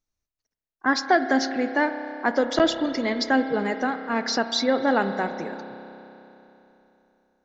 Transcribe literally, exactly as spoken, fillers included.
Ha estat descrita a tots els continents del planeta a excepció de l'Antàrtida.